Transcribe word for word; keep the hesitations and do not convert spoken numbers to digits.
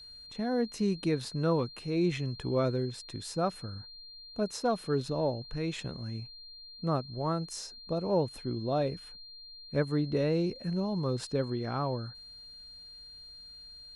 Charity gives no occasion to others to suffer, but suffers all patiently, not once, but all through life, every day and almost every hour.